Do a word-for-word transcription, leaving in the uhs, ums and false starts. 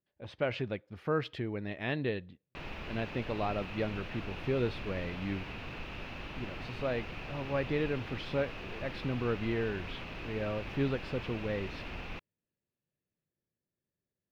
especially like the first two when they ended, and I think a lot of younger people feel this way. You, you know, it's just like, oh, well, I dated him for so, X number of years. You know, it feels like such a waste.